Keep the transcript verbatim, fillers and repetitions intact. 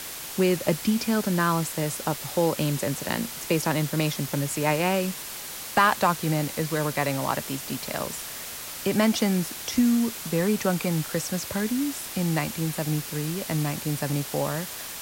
with a detailed analysis of the whole Ames incident. It's based on information from the C I A. That document is where we're getting a lot of these details. It mentions two very drunken Christmas parties in nineteen seventy-three and nineteen seventy-four,